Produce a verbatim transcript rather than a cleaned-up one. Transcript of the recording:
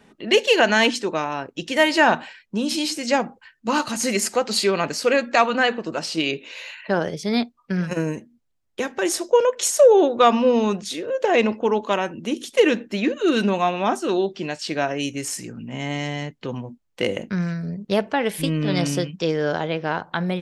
歴がない人がいきなりじゃあ妊娠してじゃあバー担いでスクワットしようなんてそれって危ないことだし。そうですね。うん。うん、やっぱりそこの基礎がもうじゅう代の頃からできてるっていうのがまず大きな違いですよね、と思って。うん。やっぱりフィットネスっていうあれがアメリ